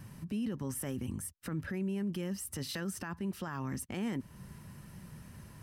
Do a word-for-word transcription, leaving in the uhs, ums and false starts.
beatable savings, from premium gifts to show-stopping flowers, and